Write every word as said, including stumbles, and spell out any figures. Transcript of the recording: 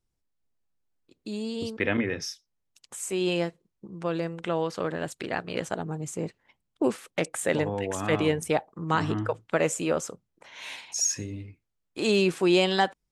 Sus Y pirámides. sí, volé en globo sobre las pirámides al amanecer. Uf, excelente Oh, wow. experiencia, Ajá. mágico, precioso. Sí. Y fui en la